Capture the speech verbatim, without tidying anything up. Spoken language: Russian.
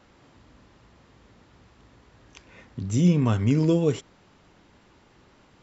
дима милохин